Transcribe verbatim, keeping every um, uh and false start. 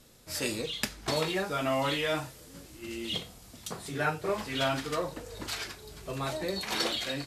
Sí. Zanahoria. Zanahoria y cilantro. Cilantro. Tomate. Tomate.